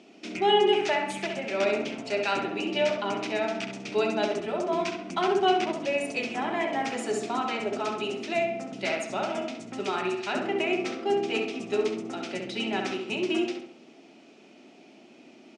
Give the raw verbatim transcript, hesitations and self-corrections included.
For any friends the heroine, check out the video out here. Going by the promo, Anupam, who plays Ilyana and Narcis's father in the comedy flick, tells Varun, Tumhari Harkatein Khud Dekhi Do, और Katrina की हिंदी